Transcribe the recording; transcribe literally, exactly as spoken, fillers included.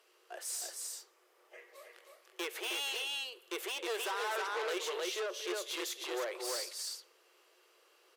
us. If he, if he desires relationship, it's just grace.